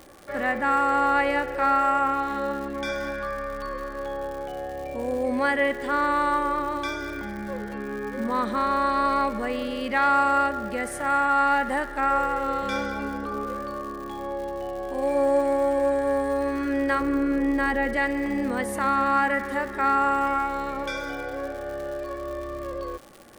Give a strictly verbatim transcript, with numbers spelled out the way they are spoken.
प्रदायका ओमर्था महावैराग्यसाधका ॐ नं नरजन्मसार्थका